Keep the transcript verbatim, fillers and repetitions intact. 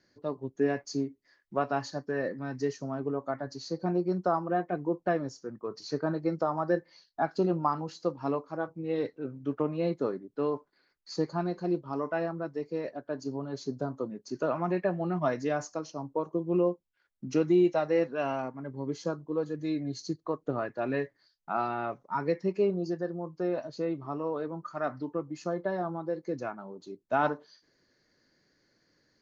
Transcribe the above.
কোথাও ঘুরতে যাচ্ছি বা তার সাথে মানে যে সময়গুলো কাটাচ্ছি সেখানে কিন্তু আমরা একটা গুড টাইম স্পেন্ড করছি। সেখানে কিন্তু আমাদের অ্যাকচুয়ালি মানুষ তো ভালো খারাপ নিয়ে এ দুটো নিয়েই তৈরি। তো সেখানে খালি ভালোটাই আমরা দেখে একটা জীবনের সিদ্ধান্ত নিচ্ছি। তো আমার এটা মনে হয় যে আজকাল সম্পর্কগুলো যদি তাদের আ মানে ভবিষ্যৎগুলো যদি নিশ্চিত করতে হয় তাহলে আ আগে থেকেই নিজেদের মধ্যে সেই ভালো এবং খারাপ দুটো বিষয়টাই আমাদেরকে জানা উচিত। তার